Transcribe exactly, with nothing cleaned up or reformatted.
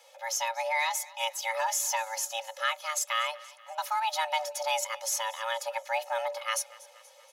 For Soberheroes, it's your host, Sober Steve, the podcast guy. And before we jump into today's episode, I want to take a brief moment to ask